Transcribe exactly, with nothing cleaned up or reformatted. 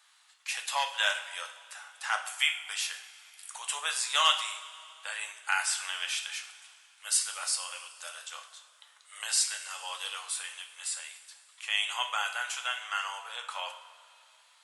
کتاب در بیاد، تبویب بشه. کتب زیادی در این عصر نوشته شد، مثل بصائر الدرجات، مثل نوادر حسین ابن سعید، که اینها بعداً شدن منابع کافی